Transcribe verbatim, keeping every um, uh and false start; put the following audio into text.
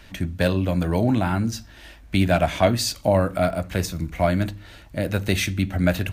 to build on their own lands, be that a house or a, a place of employment, uh, that they should be permitted